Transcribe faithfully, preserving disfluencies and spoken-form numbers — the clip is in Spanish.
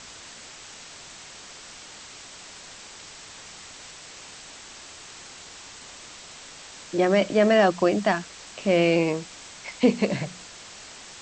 Ya me, ya me he dado cuenta que